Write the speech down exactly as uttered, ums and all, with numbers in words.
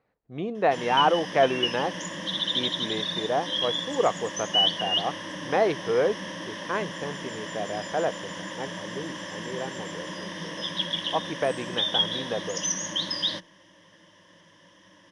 Minden járókelőnek épülésére vagy szórakoztatására mely hölgy és hány centiméterrel feledkezett meg a női személyen megőrzésére. Aki pedig netán mindebből